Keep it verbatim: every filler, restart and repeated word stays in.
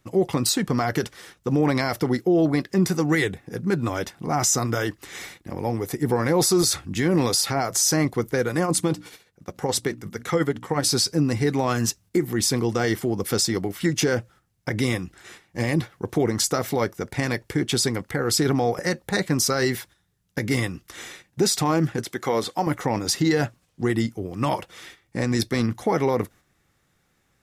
an Auckland supermarket the morning after we all went into the red at midnight last Sunday. Now, along with everyone else's, journalists' hearts sank with that announcement at the prospect of the COVID crisis in the headlines every single day for the foreseeable future again. And reporting stuff like the panic purchasing of paracetamol at Pak'nSave again. This time it's because Omicron is here, ready or not. And there's been quite a lot of